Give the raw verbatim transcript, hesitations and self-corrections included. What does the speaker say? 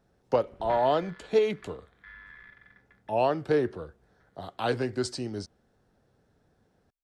But on paper, on paper, uh, I think this team is